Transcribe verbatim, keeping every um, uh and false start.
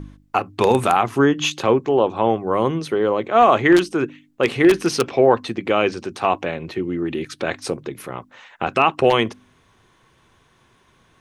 above average total of home runs, where you're like, oh, here's the like here's the support to the guys at the top end who we really expect something from. At that point,